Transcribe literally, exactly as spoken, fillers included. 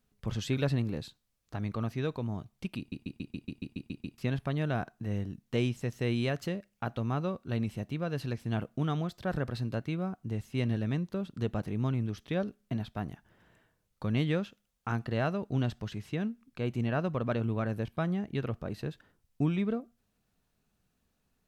por sus siglas en inglés, también conocido como Tiki. La Dirección Española del T I C C I H ha tomado la iniciativa de seleccionar una muestra representativa de cien elementos de patrimonio industrial en España. Con ellos han creado una exposición que ha itinerado por varios lugares de España y otros países. Un libro